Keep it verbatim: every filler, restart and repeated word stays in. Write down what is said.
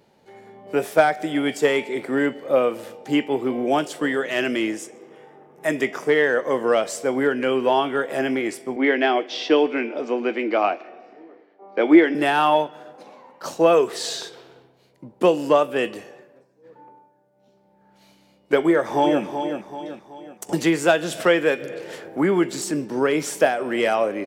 The fact that you would take a group of people who once were your enemies and declare over us that we are no longer enemies, but we are now children of the living God. That we are now close, beloved. That we are home. We are home. And Jesus, I just pray that we would just embrace that reality.